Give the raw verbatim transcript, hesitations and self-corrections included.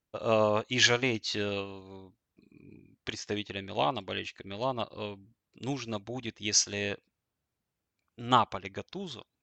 Э, и жалеть, э, представителя Милана, болельщика Милана, э, нужно будет, если Наполи Гаттузо